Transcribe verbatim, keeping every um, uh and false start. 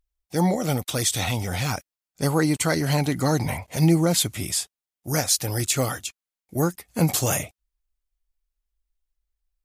They're more than a place to hang your hat. They're where you try your hand at gardening and new recipes. Rest and recharge. Work and play.